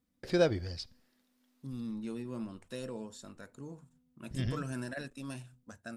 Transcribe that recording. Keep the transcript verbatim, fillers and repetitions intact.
¿Qué ciudad vives? Mm, Yo vivo en Montero, Santa Cruz. Aquí por Ujú. lo general el clima es bastante